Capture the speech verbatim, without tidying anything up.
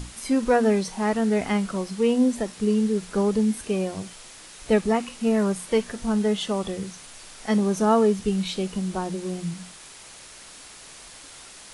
Two brothers had on their ankles wings that gleamed with golden scales. Their black hair was thick upon their shoulders, and was always being shaken by the wind.